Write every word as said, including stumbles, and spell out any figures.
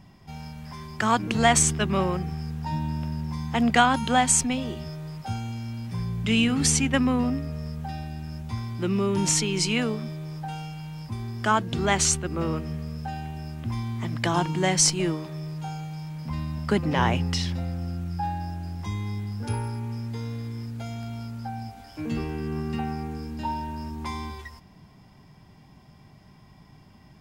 God bless the moon, and God bless me. Do you see the moon? The moon sees you. God bless the moon, and God bless you. Good night.